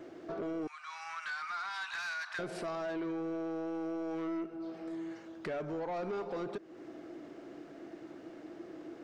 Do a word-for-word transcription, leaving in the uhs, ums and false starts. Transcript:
تقولون ما لا تفعلون كبر مقتا